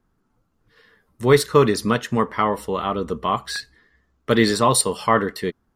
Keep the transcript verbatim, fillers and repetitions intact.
VoiceCode is much more powerful out of the box, but it is also harder to